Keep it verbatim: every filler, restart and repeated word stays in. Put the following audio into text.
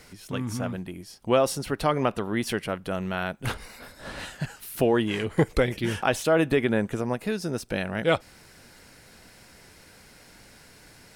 late mm-hmm. seventies. Well, since we're talking about the research I've done, Matt, for you. Thank you. I started digging in because I'm like, who's in this band, right? Yeah.